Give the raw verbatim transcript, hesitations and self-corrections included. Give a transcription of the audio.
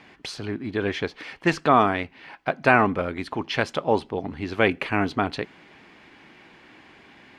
absolutely delicious. This guy at D'Arenberg, he's called Chester Osborne. He's a very charismatic